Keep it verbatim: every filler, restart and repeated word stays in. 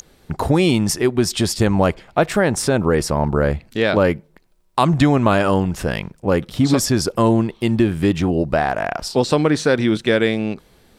In Queens, it was just him like, I transcend race, hombre. Yeah. Like, I'm doing my own thing. Like, he so, was his own individual badass. Well, somebody said he was getting